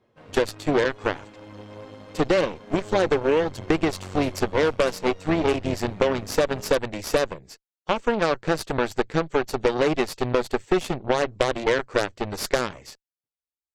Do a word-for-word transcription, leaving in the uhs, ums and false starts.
just two aircraft. Today, we fly the world's biggest fleets of Airbus A three eighties and Boeing seven seventy-sevens, offering our customers the comforts of the latest and most efficient wide-body aircraft in the skies.